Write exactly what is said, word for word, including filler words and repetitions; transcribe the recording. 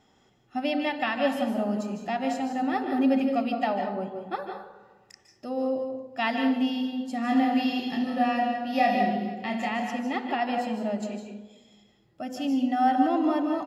હવે એમના કાવ્ય સંગ્રહો છે। કાવ્ય સંગ્રહમાં ઘણી બધી કવિતાઓ હોય। હા, તો કાલિંદી, જાહ્નવી, અનુરાગ, પિયાબેન આ ચાર છે એમના કાવ્ય સંગ્રહ છે। પછી નર્મ મર્મ